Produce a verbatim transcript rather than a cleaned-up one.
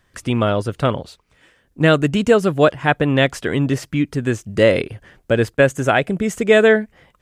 sixty miles of tunnels. Now, the details of what happened next are in dispute to this day, but as best as I can piece together,